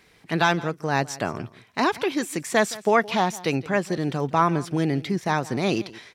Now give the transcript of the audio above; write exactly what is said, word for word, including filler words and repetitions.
And I'm Brooke Gladstone. After his success forecasting President Obama's win in two thousand eight,